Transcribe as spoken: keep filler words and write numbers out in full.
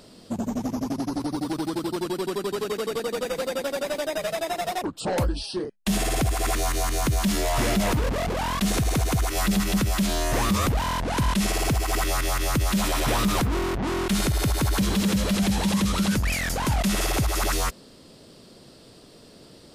Retarded shit.